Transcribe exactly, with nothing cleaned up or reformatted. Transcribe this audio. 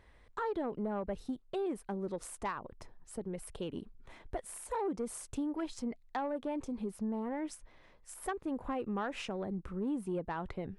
"I don't know, but he is a little stout," said Miss Katy, "but so distinguished and elegant in his manners, something quite martial and breezy about him."